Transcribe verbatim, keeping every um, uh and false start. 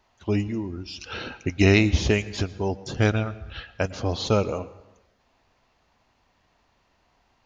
Clayures, Gaye sings in both tenor and falsetto.